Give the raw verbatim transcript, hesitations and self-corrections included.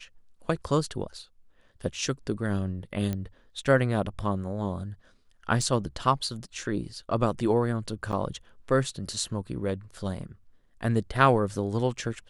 quite close to us, that shook the ground, and, starting out upon the lawn, I saw the tops of the trees about the Oriental College burst into smoky red flame, and the tower of the little church